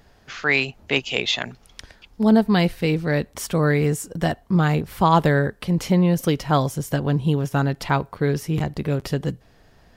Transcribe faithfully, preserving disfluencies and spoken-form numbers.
free vacation. One of my favorite stories that my father continuously tells is that when he was on a tout cruise, he had to go to the